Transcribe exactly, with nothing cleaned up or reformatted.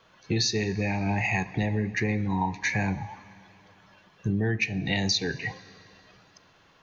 You said that I had never dreamed of travel. The merchant answered.